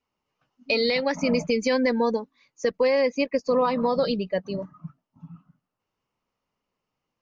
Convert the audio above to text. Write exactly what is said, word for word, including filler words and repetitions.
En lenguas sin distinción de modo, se puede decir que sólo hay modo indicativo.